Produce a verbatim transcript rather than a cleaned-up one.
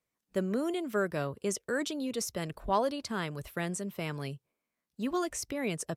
The moon in Virgo is urging you to spend quality time with friends and family. You will experience a